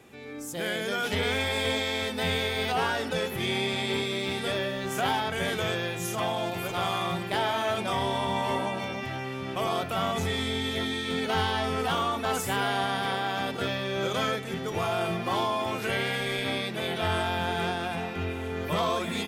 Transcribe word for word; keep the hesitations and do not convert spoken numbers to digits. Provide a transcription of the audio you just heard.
C'est le général de ville, s'appelle son franc canon. Attendu à l'ambassade, recule-toi mon général. Va lui